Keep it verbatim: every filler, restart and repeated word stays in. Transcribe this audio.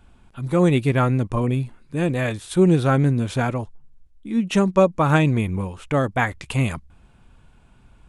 I'm going to get on the pony. Then, as soon as I'm in the saddle, you jump up behind me and we'll start back to camp."